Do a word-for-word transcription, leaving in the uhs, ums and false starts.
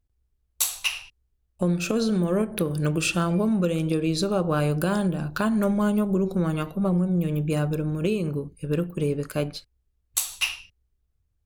Omushozi Moroto nigushangwa omu burengyereizoba bwa Uganda kandi n'omwanya ogurikumanywa kubamu ebinyonyi bya buri muringo ebirikureebeka gye.